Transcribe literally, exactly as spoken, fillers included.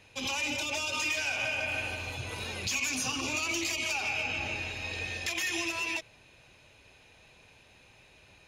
तारीख तब आती है जब इंसान गुलामी करता है।